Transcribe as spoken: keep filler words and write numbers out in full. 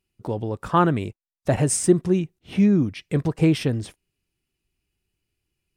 global economy that has simply huge implications